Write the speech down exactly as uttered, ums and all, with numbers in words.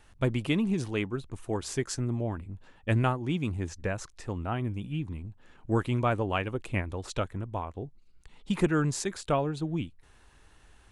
By beginning his labors before six in the morning, and not leaving his desk till nine in the evening, working by the light of a candle stuck in a bottle, he could earn six dollars a week.